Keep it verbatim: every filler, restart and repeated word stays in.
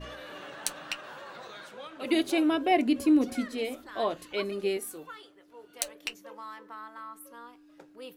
Odiochieng' maber gi timo tije ot en ngeso.